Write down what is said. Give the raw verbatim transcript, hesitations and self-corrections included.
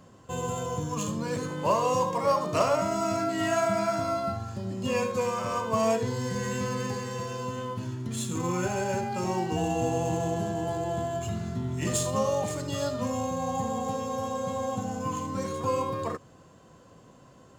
В оправдание не говори, все это ложь, и слов не нужных в оправдание.